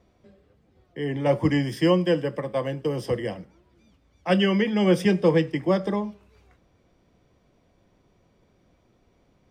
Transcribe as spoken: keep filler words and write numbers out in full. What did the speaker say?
en la jurisdicción del departamento de Soriano. Año mil novecientos veinticuatro,